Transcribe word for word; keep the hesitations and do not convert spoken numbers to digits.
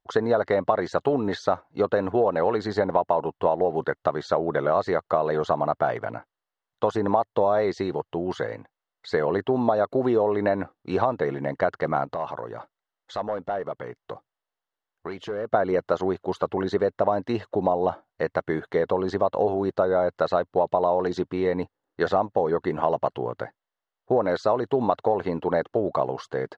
sen jälkeen parissa tunnissa, joten huone olisi sen vapauduttua luovutettavissa uudelle asiakkaalle jo samana päivänä. Tosin mattoa ei siivottu usein. Se oli tumma ja kuviollinen, ihanteellinen kätkemään tahroja. Samoin päiväpeitto. Reacher epäili, että suihkusta tulisi vettä vain tihkumalla, että pyyhkeet olisivat ohuita ja että saippuapala olisi pieni ja sampo jokin halpa tuote. Huoneessa oli tummat kolhintuneet puukalusteet,